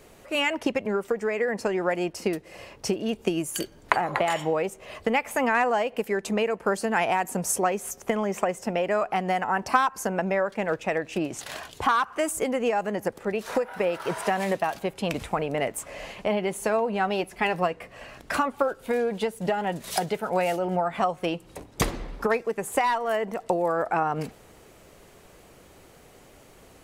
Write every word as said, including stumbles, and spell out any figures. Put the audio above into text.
Can keep it in your refrigerator until you're ready to to eat these uh, bad boys. The next thing I like, if you're a tomato person, I add some sliced, thinly sliced tomato, and then on top some American or cheddar cheese. Pop this into the oven. It's a pretty quick bake. It's done in about fifteen to twenty minutes, and it is so yummy. It's kind of like comfort food, just done a, a different way, a little more healthy. Great with a salad or um,